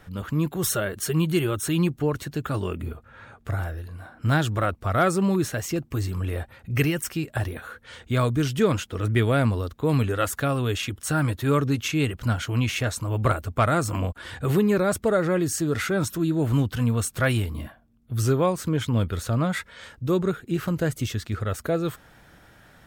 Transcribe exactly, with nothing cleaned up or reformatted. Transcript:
Но не кусается, не дерется и не портит экологию. Правильно. Наш брат по разуму и сосед по земле. Грецкий орех. Я убежден, что, разбивая молотком или раскалывая щипцами твердый череп нашего несчастного брата по разуму, вы не раз поражались совершенству его внутреннего строения. Взывал смешной персонаж добрых и фантастических рассказов